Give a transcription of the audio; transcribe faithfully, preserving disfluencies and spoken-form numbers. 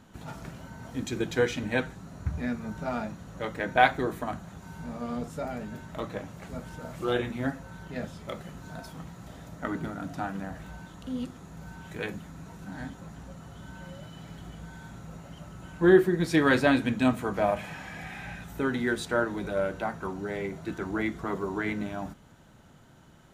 Into the tush and hip? And the thigh. Okay, back or front? Uh, side. Okay. Left side. Right in here? Yes. Okay, that's fine. How are we doing on time there? Eight. Good. All right. Radio frequency horizon has been done for about thirty years. Started with uh, Doctor Ray. Did the Ray probe or Ray nail.